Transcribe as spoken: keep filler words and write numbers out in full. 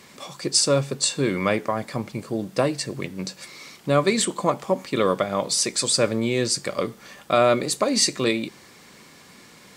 Pocket Surfer two, made by a company called Datawind. Now these were quite popular about six or seven years ago. Um, it's basically